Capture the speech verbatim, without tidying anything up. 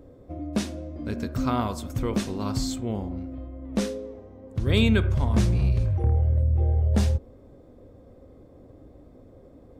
Let the clouds of Throfilus swarm. Rain upon me.